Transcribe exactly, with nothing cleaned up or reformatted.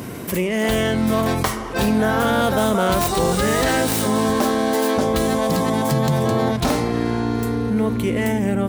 Friendo y nada más por eso. No quiero